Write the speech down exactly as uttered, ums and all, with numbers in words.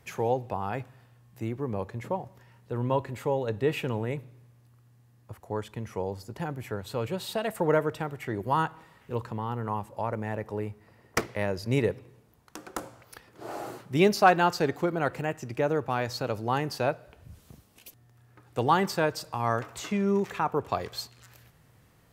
controlled by the remote control. The remote control additionally, of course, controls the temperature. So just set it for whatever temperature you want. It'll come on and off automatically as needed. The inside and outside equipment are connected together by a set of line sets. The line sets are two copper pipes.